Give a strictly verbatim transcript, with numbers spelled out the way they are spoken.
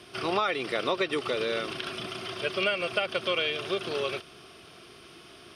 Ну маленькая, но гадюка, да. Это, наверное, та, которая выплыла.